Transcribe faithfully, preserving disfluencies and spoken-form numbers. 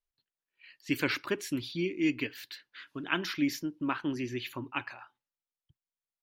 Sie verspritzen hier ihr Gift, und anschließend machen sie sich vom Acker.